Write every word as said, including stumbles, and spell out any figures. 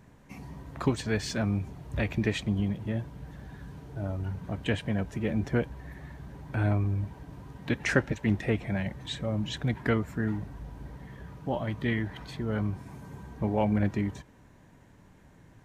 Call to this um, air conditioning unit here. Um, I've just been able to get into it. Um, the trip has been taken out, so I'm just going to go through what I do to, um, or what I'm going to do to